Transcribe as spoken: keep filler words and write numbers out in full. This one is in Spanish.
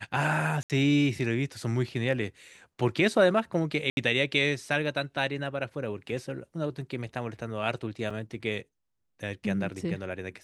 Ah, sí, sí lo he visto, son muy geniales. Porque eso además como que evitaría que salga tanta arena para afuera, porque eso es una cuestión que me está molestando harto últimamente, que tener que Mm, andar sí. limpiando la arena que